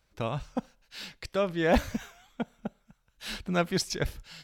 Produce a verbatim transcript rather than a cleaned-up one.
to kto wie, to napiszcie w,